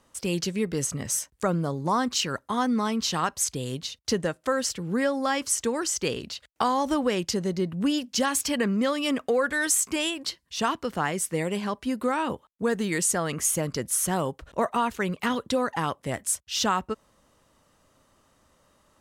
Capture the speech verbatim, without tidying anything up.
stage of your business. From the launch your online shop stage to the first real-life store stage, all the way to the did we just hit a million orders stage. Shopify's there to help you grow. Whether you're selling scented soap or offering outdoor outfits, Shop